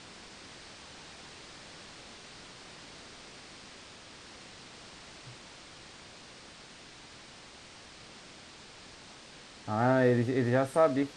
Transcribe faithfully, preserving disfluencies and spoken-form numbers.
Ah, ele, ele já sabia que